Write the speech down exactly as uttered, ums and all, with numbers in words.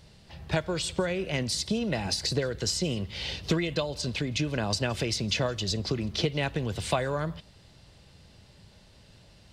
Pepper spray and ski masks there at the scene. Three adults and three juveniles now facing charges, including kidnapping with a firearm.